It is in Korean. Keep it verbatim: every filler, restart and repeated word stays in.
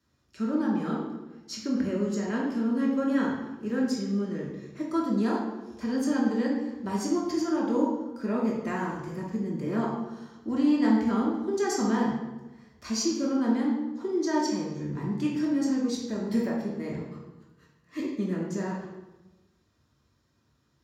결혼하면 지금 배우자랑 결혼할 거냐? 이런 질문을 했거든요. 다른 사람들은 마지못해서라도 그러겠다 대답했는데요. 우리 남편 혼자서만 다시 결혼하면 혼자 자유를 만끽하며 살고 싶다고 대답했네요. 이 남자